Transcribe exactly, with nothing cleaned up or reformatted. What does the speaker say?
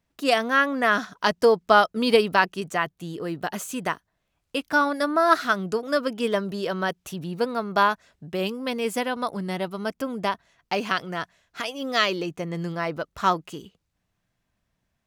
ꯑꯩꯒꯤ ꯑꯉꯥꯡꯅ ꯑꯇꯣꯞꯄ ꯃꯤꯔꯩꯕꯥꯛꯀꯤ ꯖꯥꯇꯤ ꯑꯣꯏꯕ ꯑꯁꯤꯗ ꯑꯦꯀꯥꯎꯟꯠ ꯑꯃ ꯍꯥꯡꯗꯣꯛꯅꯕꯒꯤ ꯂꯝꯕꯤ ꯑꯃ ꯊꯤꯕꯤꯕ ꯉꯝꯕ ꯕꯦꯡꯛ ꯃꯦꯅꯦꯖꯔ ꯑꯃ ꯎꯅꯔꯕ ꯃꯇꯨꯡꯗ ꯑꯩꯍꯥꯛꯅ ꯍꯥꯏꯅꯤꯡꯉꯥꯏ ꯂꯩꯇꯅ ꯅꯨꯡꯉꯥꯏꯕ ꯐꯥꯎꯈꯤ ꯫